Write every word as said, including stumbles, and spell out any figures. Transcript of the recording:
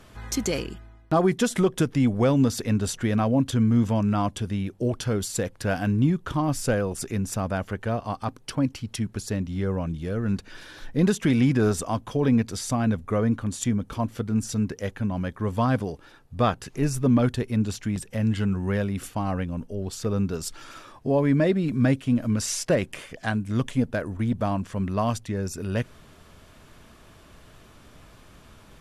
today. Now, we've just looked at the wellness industry, and I want to move on now to the auto sector. And new car sales in South Africa are up twenty-two percent year on year. And industry leaders are calling it a sign of growing consumer confidence and economic revival. But is the motor industry's engine really firing on all cylinders? Or are we maybe making a mistake and looking at that rebound from last year's election?